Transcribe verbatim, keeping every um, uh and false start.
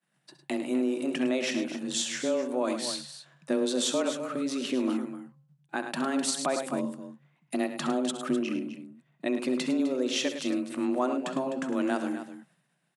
and in the intonation of his shrill voice there was a sort of crazy humor, at times spiteful and at times cringing, and continually shifting from one tone to another.